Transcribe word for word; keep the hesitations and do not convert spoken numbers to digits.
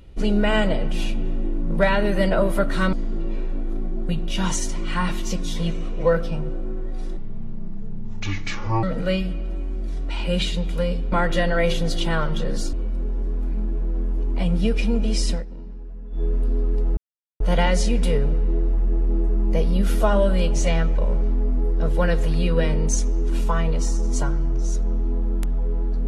We manage rather than overcome. We just have to keep working. Determinedly, patiently, our generation's challenges. And you can be certain that as you do, that you follow the example of one of the U N's finest sons.